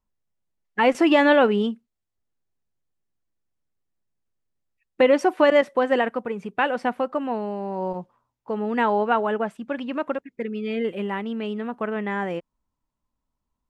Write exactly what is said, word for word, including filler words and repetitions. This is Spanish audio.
A eso ya no lo vi. Pero eso fue después del arco principal, o sea, fue como, como una ova o algo así, porque yo me acuerdo que terminé el, el anime y no me acuerdo de nada de eso.